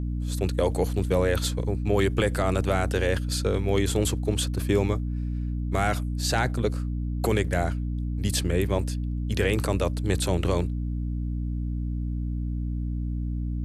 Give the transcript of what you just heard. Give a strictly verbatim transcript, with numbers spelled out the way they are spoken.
stond ik elke ochtend wel ergens op mooie plekken aan het water, ergens uh, mooie zonsopkomsten te filmen. Maar zakelijk kon ik daar niets mee, want iedereen kan dat met zo'n drone.